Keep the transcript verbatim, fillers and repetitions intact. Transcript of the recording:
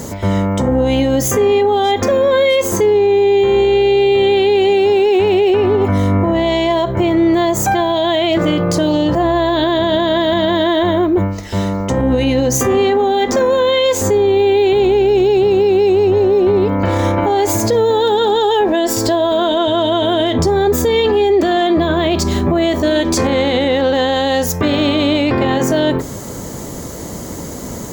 Do you see what I see? Way up in the sky, little lamb. Do you see what I see? A star, a star, dancing in the night with a tail as big as a